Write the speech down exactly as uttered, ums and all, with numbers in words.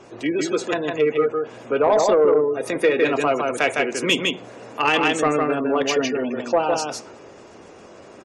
do this with pen and paper, but also I think they identify with the fact that it's me. I'm in front of them lecturing during the class.